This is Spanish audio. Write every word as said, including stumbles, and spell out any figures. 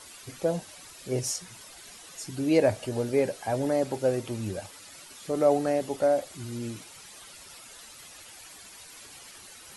Esta es, si tuvieras que volver a una época de tu vida, solo a una época, y